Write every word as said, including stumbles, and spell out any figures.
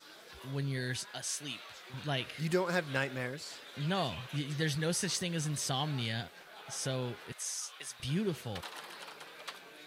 when you're asleep. Like, you don't have nightmares? No, there's no such thing as insomnia. So it's it's beautiful.